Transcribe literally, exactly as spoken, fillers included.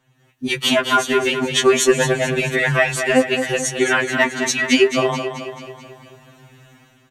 You can't possibly make choices that are going to be for your highest good because you're not connected to your people.